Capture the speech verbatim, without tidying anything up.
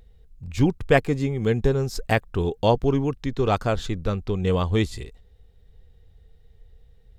jute packaging maintenance অ্যাক্টও অপরিবর্তিত রাখার সিদ্ধান্ত নেওয়া হয়েছে